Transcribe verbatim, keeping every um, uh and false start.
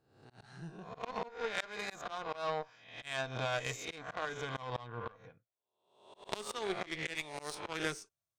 Hopefully everything has gone well, and uh, escape cards are no longer broken. Also, if you're getting more spoilers,